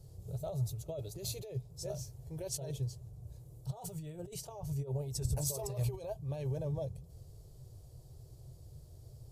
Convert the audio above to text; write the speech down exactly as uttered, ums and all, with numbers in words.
a thousand subscribers. Yes, you do. So, yes, congratulations. So half of you, at least half of you, I want you to subscribe to him. And some lucky winner may win a mug.